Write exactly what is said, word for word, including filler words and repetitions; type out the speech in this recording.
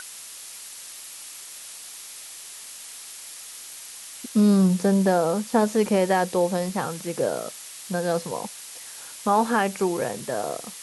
嗯，真的，下次可以再多分享这个那叫什么毛孩主人的